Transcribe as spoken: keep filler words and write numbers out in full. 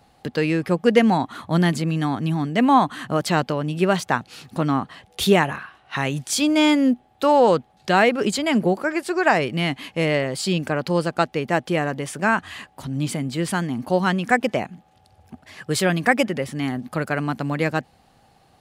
という曲でもおなじみの、日本でもチャートを賑わしたこのティアラ、はい、いちねんとだいぶいちねんごかげつぐらいね、えー、シーンから遠ざかっていたティアラですが、このにせんじゅうさんねんこう半にかけて後ろにかけてですね、これからまた盛り上がって